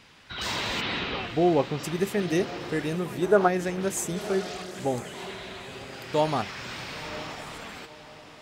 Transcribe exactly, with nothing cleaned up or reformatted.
Boa, consegui defender, perdendo vida, mas ainda assim foi bom. Toma.